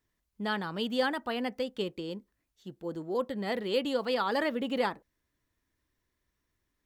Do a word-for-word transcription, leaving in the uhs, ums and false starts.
நான் அமைதியான பயணத்தைக் கேட்டேன், இப்போது ஓட்டுநர் ரேடியோவை அலற விடுகிறார்!